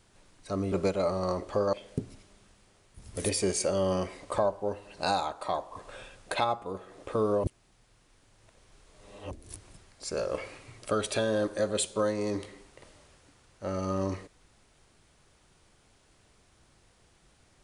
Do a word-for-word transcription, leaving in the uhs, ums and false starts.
Some a little bit of um, pearl. But this is um, copper. Ah, copper. Copper pearl. So, first time ever spraying um,